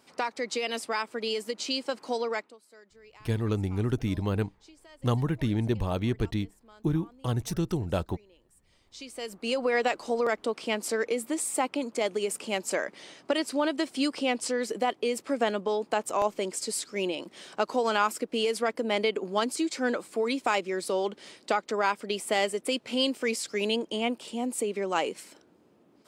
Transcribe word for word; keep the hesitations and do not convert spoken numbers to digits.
Doctor Janice Rafferty is the chief of colorectal surgery. ക്കാനുള്ള നിങ്ങളുടെ തീരുമാനം നമ്മുടെ ടീമിന്റെ ഭാവിയെപ്പറ്റി ഒരു അനിശ്ചിതത്വം ഉണ്ടാക്കും. She says be aware that colorectal cancer is the second deadliest cancer, but it's one of the few cancers that is preventable. That's all thanks to screening. A colonoscopy is recommended once you turn forty-five years old. Doctor Rafferty says it's a pain-free screening and can save your life.